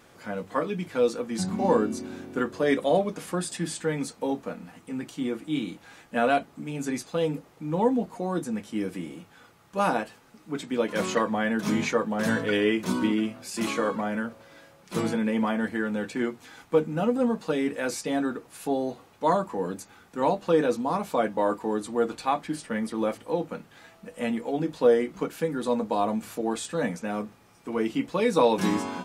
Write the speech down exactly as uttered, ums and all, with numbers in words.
kind of partly because of these chords that are played all with the first two strings open in the key of E. Now that means that he's playing normal chords in the key of E, but, which would be like F sharp minor, G sharp minor, A, B, C sharp minor, throws in an A minor here and there too, but none of them are played as standard full bar chords. They're all played as modified bar chords where the top two strings are left open, and you only play, put fingers on the bottom four strings. Now, the way he plays all of these,